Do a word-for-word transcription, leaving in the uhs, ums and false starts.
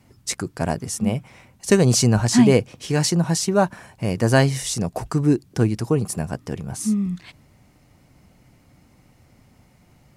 地区からですね、うん、それが西の端で、はい、東の端は、えー、太宰府市の国部というところにつながっております、うん